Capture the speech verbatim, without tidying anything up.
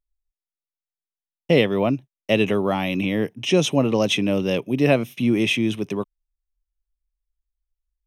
Hey everyone, Editor Ryan here. Just wanted to let you know that we did have a few issues with the